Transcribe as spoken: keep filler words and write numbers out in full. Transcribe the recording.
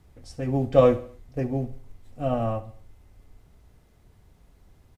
So they will do, they will uh,